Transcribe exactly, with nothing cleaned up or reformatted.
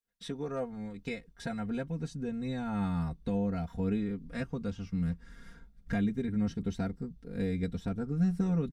Σίγουρα, και ξαναβλέποντας την ταινία τώρα, χωρί, έχοντας ας πούμε καλύτερη γνώση για το Star Trek, ε, για το Star Trek, δεν θεωρώ ότι